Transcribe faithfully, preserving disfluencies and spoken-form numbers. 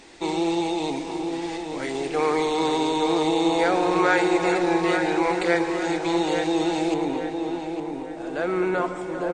ويل يومئذ للمكذبين. ألم نخلق